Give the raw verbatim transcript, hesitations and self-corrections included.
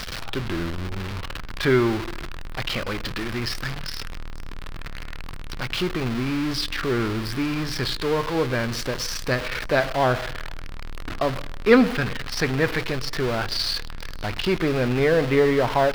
to do, to I can't wait to do these things. By keeping these truths, these historical events that, that, that are of infinite significance to us, by keeping them near and dear to your heart,